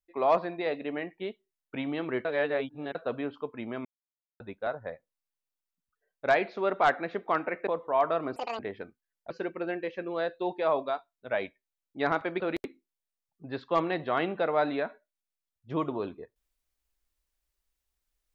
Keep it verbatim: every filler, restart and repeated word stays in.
Clause in the agreement की premium return किया जाएगी तभी उसको प्रीमियम अधिकार है। Rights were partnership contract for fraud और मिसरिप्रेजेंटेशन, मिसरिप्रेजेंटेशन हुआ है तो क्या होगा, राइट right. यहाँ पे भी सॉरी जिसको हमने ज्वाइन करवा लिया झूठ बोल के,